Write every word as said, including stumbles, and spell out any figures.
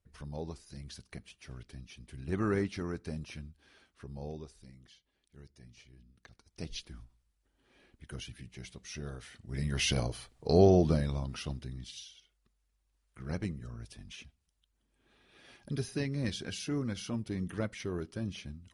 from all the things that captured your attention, to liberate your attention from all the things your attention got attached to. Because if you just observe within yourself all day long, something is grabbing your attention. And the thing is, as soon as something grabs your attention,